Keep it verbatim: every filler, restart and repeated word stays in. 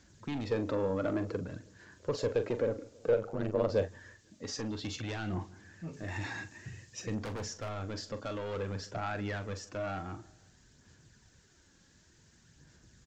Qui mi sento veramente bene. Forse perché per, per alcune cose, essendo siciliano, eh, sento questa, questo calore, quest'aria, questa